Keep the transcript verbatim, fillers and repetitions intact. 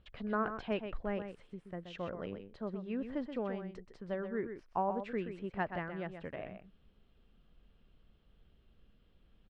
cannot take place, he said shortly, till the youth has joined to their roots all the trees he cut down yesterday.